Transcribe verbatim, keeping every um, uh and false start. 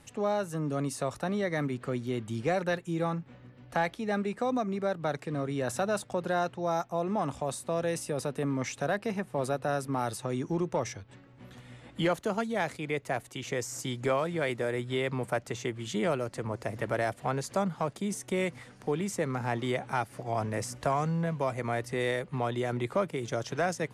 و زندانی ساختن یک امریکایی دیگر در ایران، تأکید امریکا مبنی بر برکناری اسد از قدرت و آلمان خواستار سیاست مشترک حفاظت از مرزهای اروپا شد. یافته‌های اخیر تفتیش سیگا یا اداره مفتش ویژه ایالات متحده برای افغانستان حاکی است که پلیس محلی افغانستان با حمایت مالی امریکا که ایجاد شده است